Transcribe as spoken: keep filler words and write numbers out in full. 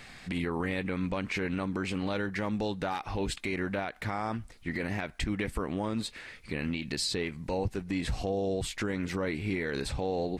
be a random bunch of numbers and letter jumble dot hostgator dot com. You're going to have two different ones. You're going to need to save both of these whole strings right here, this whole